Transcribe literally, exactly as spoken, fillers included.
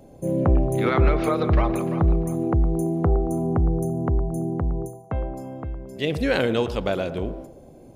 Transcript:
You have no further problem. Bienvenue à un autre balado.